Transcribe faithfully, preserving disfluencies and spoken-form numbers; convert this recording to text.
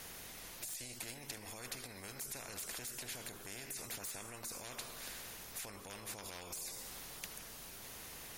Sie ging dem heutigen Münster als christlicher Gebets- und Versammlungsort von Bonn voraus.